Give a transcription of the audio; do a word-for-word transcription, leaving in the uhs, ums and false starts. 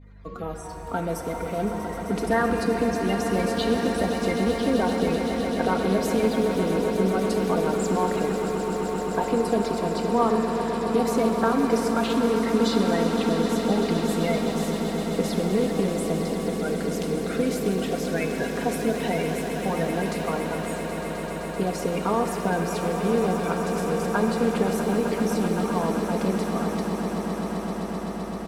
I'm Esme Abraham, and today I'll be talking to the F C A's Chief Executive Nicky Rafi about the F C A's review of the motor finance market. Back in twenty twenty-one, the F C A found discretionary commission arrangements, or D C As. This removed the incentive for brokers to increase the interest rate that a customer pays for their motor finance. The F C A asked firms to review their practices and to address any consumer harm identified.